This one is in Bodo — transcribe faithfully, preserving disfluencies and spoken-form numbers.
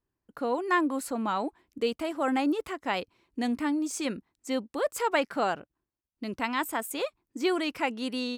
खौ नांगौ समाव दैथायहरनायनि थाखाय नोंथांनिसिम जोबोद साबायखर। नोंथाङा सासे जिउ रैखागिरि!